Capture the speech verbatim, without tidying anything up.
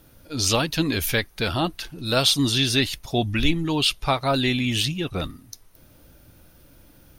Seiteneffekte hat, lassen sie sich problemlos parallelisieren.